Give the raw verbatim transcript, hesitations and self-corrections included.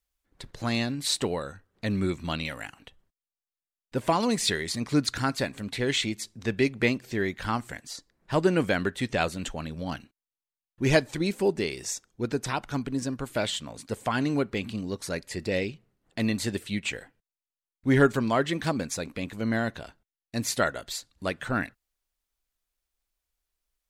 to plan, store, and move money around. The following series includes content from Tearsheet's The Big Bank Theory Conference, held in November two thousand twenty-one. We had three full days with the top companies and professionals defining what banking looks like today and into the future. We heard from large incumbents like Bank of America and startups like Current.